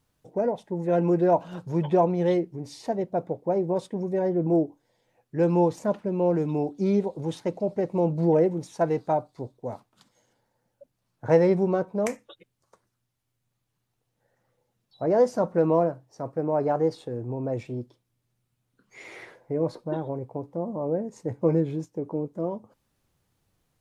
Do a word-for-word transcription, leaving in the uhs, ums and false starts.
Pourquoi? Lorsque vous verrez le mot d'heure, vous dormirez, vous ne savez pas pourquoi. Et lorsque vous verrez le mot, le mot, simplement le mot ivre, vous serez complètement bourré, vous ne savez pas pourquoi. Réveillez-vous maintenant. Regardez simplement, là, simplement regardez ce mot magique. Et on se marre, on est content, ah ouais, c'est, on est juste content.